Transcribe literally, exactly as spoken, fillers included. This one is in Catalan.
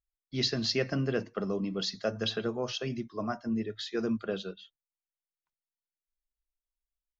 Llicenciat en Dret per la Universitat de Saragossa i diplomat en Direcció d'Empreses.